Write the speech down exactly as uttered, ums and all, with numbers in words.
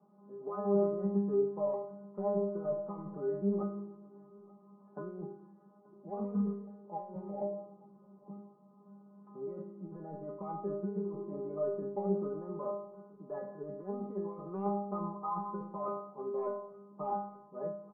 Why was it necessary for Christ to have come to redeem us? I mean, what was it all for? And yet, even as you contemplate those things, you know, it's important to remember that redemption was not some afterthought on God's part, right?